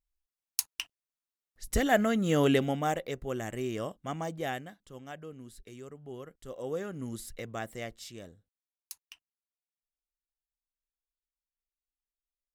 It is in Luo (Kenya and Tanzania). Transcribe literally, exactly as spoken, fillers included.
Stella nonyiewo olemo mar apple ariyo ma majan to ong'ado nus e yor bor to oweyo nus e bathe achiel.